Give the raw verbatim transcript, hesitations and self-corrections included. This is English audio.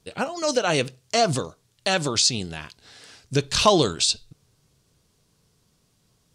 I don't know that I have ever, ever seen that. The colors,